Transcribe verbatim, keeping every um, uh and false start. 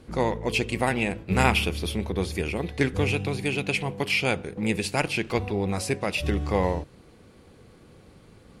Tylko oczekiwanie nasze w stosunku do zwierząt, tylko że to zwierzę też ma potrzeby. Nie wystarczy kotu nasypać tylko